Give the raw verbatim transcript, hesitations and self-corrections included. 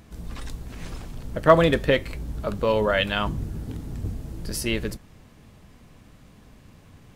I probably need to pick a bow right now to see if it's